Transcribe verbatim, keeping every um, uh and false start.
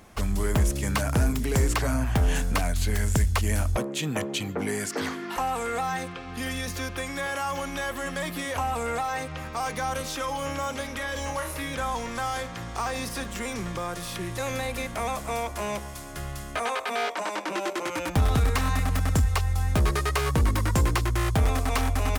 Вывески на английском, наши языки очень-очень близко. Alright, you used to think that I would never make it. Alright, I got a show in London, getting wasted all night. I used to dream about this shit, don't make it. Oh oh oh, oh oh oh oh.